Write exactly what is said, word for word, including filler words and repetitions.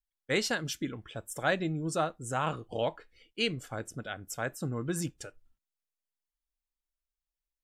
welcher im Spiel um Platz drei den User Sarrock ebenfalls mit einem zwei zu null besiegte.